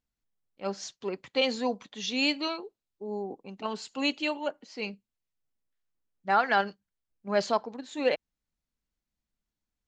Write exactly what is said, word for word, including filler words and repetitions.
É o split. Porque tens o protegido, o... então o split e o... Sim. Não, não. Não é só cobertura.